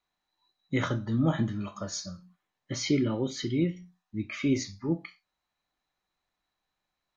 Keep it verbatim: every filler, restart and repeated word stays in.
Ixeddem Muḥend Belqasem asileɣ usrid deg Facebook.